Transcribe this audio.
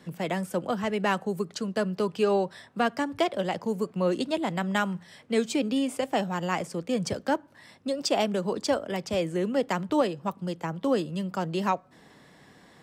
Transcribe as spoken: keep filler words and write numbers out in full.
phải đang sống ở hai mươi ba khu vực trung tâm Tokyo và cam kết ở lại khu vực mới ít nhất là năm năm. Nếu chuyển đi sẽ phải hoàn lại số tiền trợ cấp. Những trẻ em được hỗ trợ là trẻ dưới mười tám tuổi hoặc mười tám tuổi nhưng còn đi học.